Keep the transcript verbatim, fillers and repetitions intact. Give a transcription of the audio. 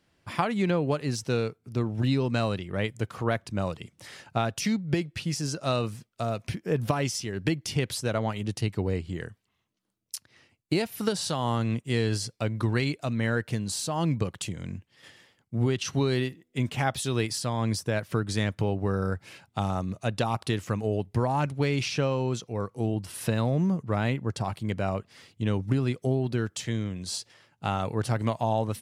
how do you know what is the the real melody, right? The correct melody. Uh, two big pieces of uh, p- advice here, big tips that I want you to take away here. If the song is a great American songbook tune, which would encapsulate songs that, for example, were um, adopted from old Broadway shows or old film, right? We're talking about, you know, really older tunes. Uh, we're talking about all the